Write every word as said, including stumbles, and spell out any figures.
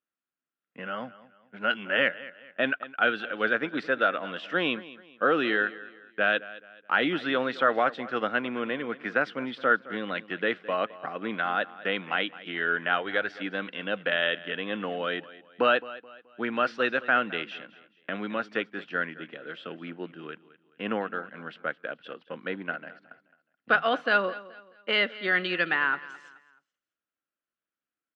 You know, there's nothing there. And I was, was I think we said that on the stream earlier, that I usually only start watching till the honeymoon anyway, because that's when you start being like, did they fuck? Probably not. They might hear. Now we got to see them in a bed getting annoyed. But we must lay the foundation, and we must take this journey together. So we will do it in order and respect the episodes, but maybe not next time. But also, if you're new to maths,